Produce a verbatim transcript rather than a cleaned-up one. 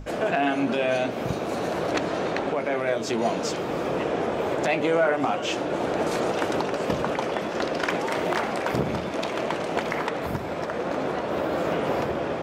and uh, whatever else you want. Thank you very much.